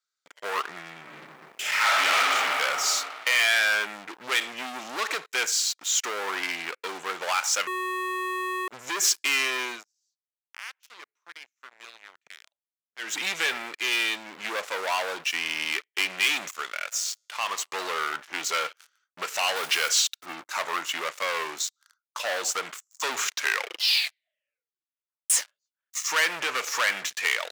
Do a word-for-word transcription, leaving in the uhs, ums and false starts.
important caveat to this. And when you look at this story over the last seven years, this is actually a pretty familiar tale. There's even in UFOlogy a name for this. Thomas Bullard, who's a mythologist who covers U F Os, calls them Thoth tales. Friend of a friend tale.